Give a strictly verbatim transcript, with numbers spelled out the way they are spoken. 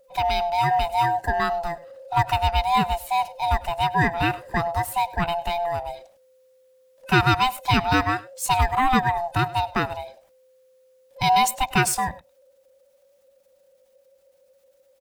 que me envió me dio un comando, lo que debería decir y lo que debo hablar Juan doce cuarenta y nueve. Cada vez que hablaba, se logró la voluntad del Padre. En este caso,